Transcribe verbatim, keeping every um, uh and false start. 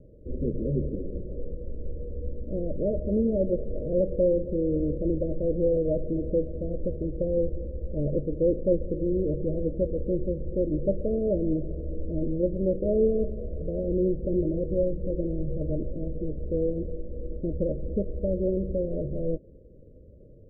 Uh, well, for me, I just I look forward to coming back out here, watching the kids practice and play. Uh, it's a great place to be. If you have a kid that's interested in football and, and live in this area, by all means, send them out here. They're going to have an awesome experience. I'm going to put a kick plug in for our